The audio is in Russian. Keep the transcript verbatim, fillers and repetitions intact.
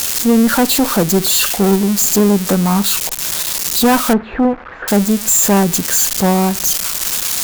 Я не хочу ходить в школу, сделать домашку. Я хочу сходить в садик, спать.